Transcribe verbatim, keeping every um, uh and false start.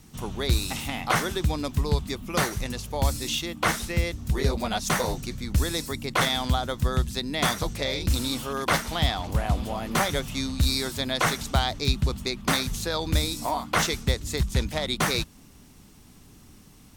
parade. Uh-huh. I really wanna blow up your flow, and as far as the shit you said, real when I spoke. If you really break it down, a lot of verbs and nouns. Okay, any herb a clown. Round one. Quite a few years in a six by eight with Big Nate, cellmate. Uh. Chick that sits in patty cake.